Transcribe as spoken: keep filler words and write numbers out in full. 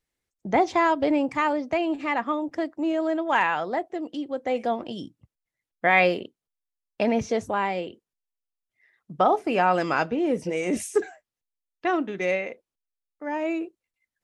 that child been in college. They ain't had a home cooked meal in a while. Let them eat what they gonna eat, right? And it's just like, both of y'all in my business. Don't do that, right?